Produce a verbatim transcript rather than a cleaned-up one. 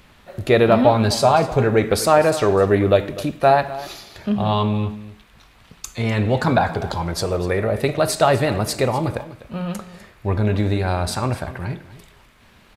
get it up mm-hmm. on the side, put it right beside us or wherever you like to keep that. Mm-hmm. um, and we'll come back to the comments a little later. I think let's dive in. Let's get on with it. Mm-hmm. We're going to do the uh, sound effect, right?